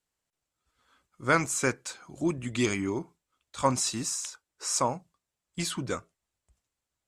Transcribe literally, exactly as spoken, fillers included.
vingt-sept route du Guériau, trente-six, cent, Issoudun